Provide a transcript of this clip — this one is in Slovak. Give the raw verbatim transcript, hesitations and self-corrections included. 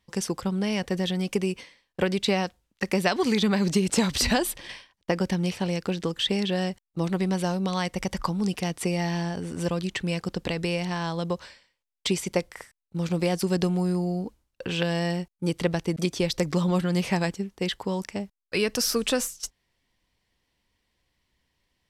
súkromnej a teda, že niekedy rodičia také zabudli, že majú dieťa občas, tak ho tam nechali akož dlhšie, že možno by ma zaujímala aj taká tá komunikácia s rodičmi, ako to prebieha, alebo či si tak možno viac uvedomujú, že netreba tie deti až tak dlho možno nechávať v tej škôlke. Je to súčasť